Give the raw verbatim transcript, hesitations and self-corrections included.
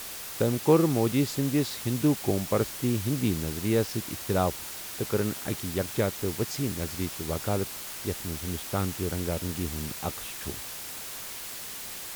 تٔمۍ کوٚر مودی سنٛدِس ہندو قوم پرستی ہندی نظریہَس سۭتۍ اختلاف تہٕ کٔرٕن اکہِ یکجا تہٕ وسیع نظریٕچ وکالت یَتھ منٛز ہندوستان چہِ رنگا رنگی ہُنٛد عکس چھُ۔